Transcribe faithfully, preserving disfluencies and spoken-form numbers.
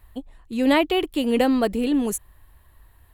United किंगडममधील Muslim